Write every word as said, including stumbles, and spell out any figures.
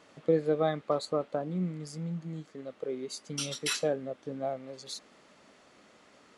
Мы призываем посла Танин незамедлительно провести неофициальное пленарное заседание.